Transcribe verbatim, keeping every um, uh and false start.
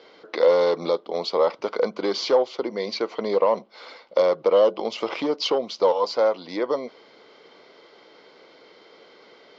Um, laat ons regtig intree, selfs vir die mense van Iran. Uh, Brad, ons vergeet soms, daar is herlewing